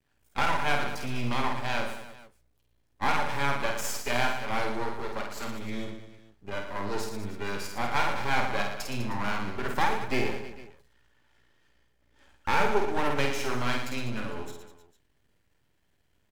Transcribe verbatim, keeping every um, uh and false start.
I don't have a team. I don't have I don't have that staff that I work with like some of you that are listening to this. I, I don't have that team around me. But if I did, I would want to make sure my team knows